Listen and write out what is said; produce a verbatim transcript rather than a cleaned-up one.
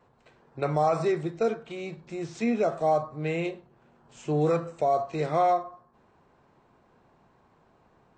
नमाज वितर की तीसरी रकात में सूरत फातिहा